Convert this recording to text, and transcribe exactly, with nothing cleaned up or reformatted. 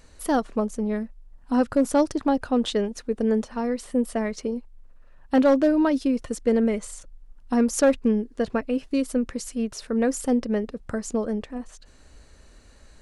Self, Monseigneur, I have consulted my conscience with an entire sincerity, and although my youth has been amiss, I am certain that my atheism proceeds from no sentiment of personal interest.